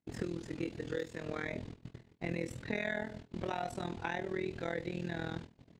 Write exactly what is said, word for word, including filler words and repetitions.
two to get the dress in white. And it's Pear Blossom Ivory Gardenia